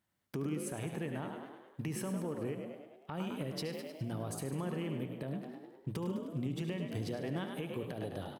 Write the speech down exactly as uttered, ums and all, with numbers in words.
ᱛᱩᱨᱩᱭ ᱥᱟᱹᱦᱤᱛ ᱨᱮᱱᱟᱜ ᱰᱤᱥᱮᱢᱵᱚᱨ ᱨᱮ ᱟᱭ ᱮᱭᱤᱪ ᱮᱯᱷ ᱱᱟᱣᱟ ᱥᱮᱨᱢᱟ ᱨᱮ ᱢᱤᱫᱴᱟᱝ ᱫᱚᱞ ᱱᱤᱭᱩᱡᱤᱞᱮᱱᱰ ᱵᱷᱮᱡᱟ ᱨᱮᱱᱟᱜ ᱮ ᱜᱚᱴᱟ ᱞᱮᱫᱟ᱾